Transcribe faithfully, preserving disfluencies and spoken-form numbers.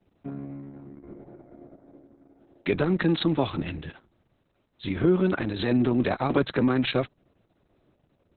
Gedanken zum Wochenende. Sie hören eine Sendung der Arbeitsgemeinschaft